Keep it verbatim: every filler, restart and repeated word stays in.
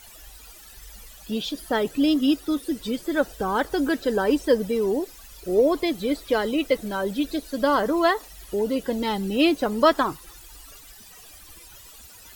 किश साइकलें गी तुस जिस रफ्तार तगर चलाई सकदे ओ, ओह् ते जिस चाल्ली टैक्नालोजी च सुधार होआ ऐ, ओह्दे कन्नै में चंभत आं।